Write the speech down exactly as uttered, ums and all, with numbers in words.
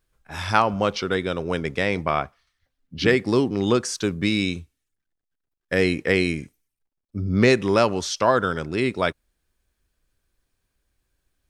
how much are they going to win the game by? Jake Luton looks to be a a mid-level starter in the league. Like,